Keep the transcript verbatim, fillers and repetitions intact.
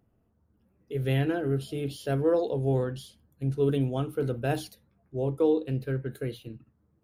Ivana received several awards, including one for the Best Vocal Interpretation.